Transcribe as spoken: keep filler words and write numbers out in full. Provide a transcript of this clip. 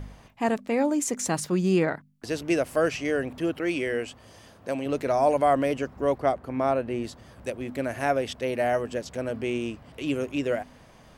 had a fairly successful year. This will be the first year in two or three years that when you look at all of our major row crop commodities that we're going to have a state average that's going to be either either